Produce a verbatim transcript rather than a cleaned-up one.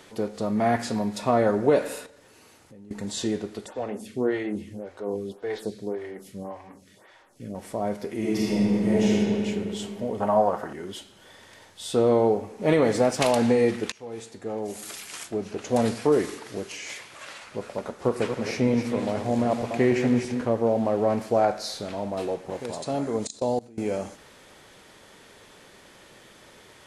at uh, maximum tire width. And you can see that the twenty-three that goes basically from, you know, five to eighteen inches, which is more than I'll ever use. So anyways, that's how I made the choice to go with the twenty-three, which looked like a perfect machine for my home applications to cover all my run flats and all my low profile. It's time to install the uh,